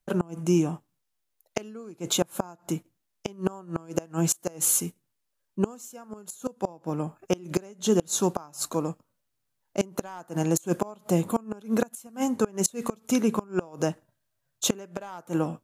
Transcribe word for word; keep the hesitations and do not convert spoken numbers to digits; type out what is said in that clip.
eterno è Dio. È Lui che ci ha fatti e non noi da noi stessi. Noi siamo il suo popolo e il gregge del suo pascolo. Entrate nelle sue porte con ringraziamento e nei suoi cortili con lode. Celebratelo